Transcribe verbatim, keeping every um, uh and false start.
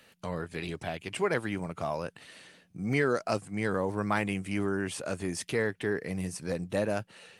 or video package, whatever you want to call it. Mirror of Miro, reminding viewers of his character and his vendetta.